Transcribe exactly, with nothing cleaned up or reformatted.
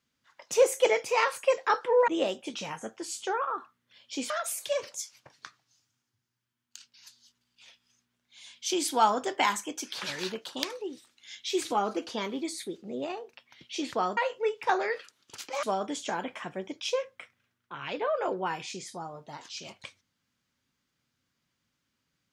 Tisket and Tasket upright the egg to jazz up the straw. She basket. She swallowed the basket to carry the candy. She swallowed the candy to sweeten the egg. She swallowed brightly colored. Swallowed the straw to cover the chick. I don't know why she swallowed that chick.